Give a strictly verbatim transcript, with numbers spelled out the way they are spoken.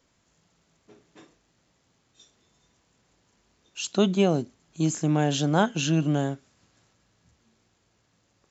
что делать если моя жена жирная